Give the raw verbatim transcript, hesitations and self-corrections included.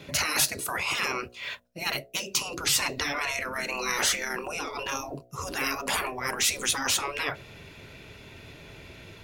fantastic for him. They had an eighteen percent Dominator rating last year, and we all know who the Alabama wide receivers are, so I'm not